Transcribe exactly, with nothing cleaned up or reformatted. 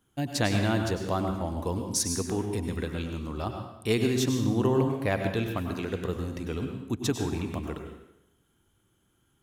China, Japan, Hong Kong, Singapore എന്നിവിടങ്ങളിൽ നിന്നുള്ള ഏകദേശം നൂറോളം ക്യാപിറ്റൽ ഫണ്ടുകളുടെ പ്രതിനിധികളും ഉച്ചകോടിയിൽ പങ്കെടുക്കും.